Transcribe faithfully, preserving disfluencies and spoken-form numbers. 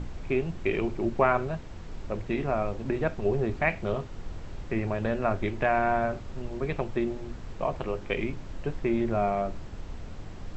khiến Kiệu chủ quan đó, thậm chí là đi dắt mũi người khác nữa, thì mày nên là kiểm tra mấy cái thông tin đó thật là kỹ trước khi là